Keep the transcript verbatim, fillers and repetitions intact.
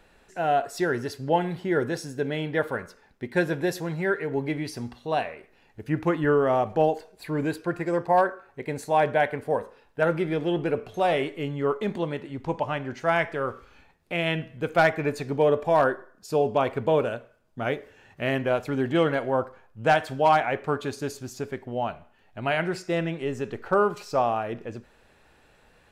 uh, series, this one here, this is the main difference. Because of this one here, it will give you some play. If you put your uh, bolt through this particular part, it can slide back and forth. That'll give you a little bit of play in your implement that you put behind your tractor, and the fact that it's a Kubota part sold by Kubota, right? And uh, through their dealer network, that's why I purchased this specific one. And my understanding is that the curved side, as a